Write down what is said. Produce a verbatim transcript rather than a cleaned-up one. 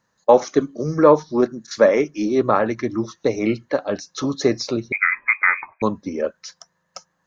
Auf dem Umlauf wurden zwei ehemalige Luftbehälter als zusätzliche montiert.